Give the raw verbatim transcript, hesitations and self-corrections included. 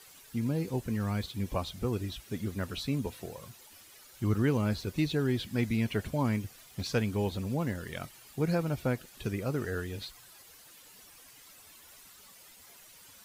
You may open your eyes to new possibilities that you've never seen before. You would realize that these areas may be intertwined, and setting goals in one area would have an effect to the other areas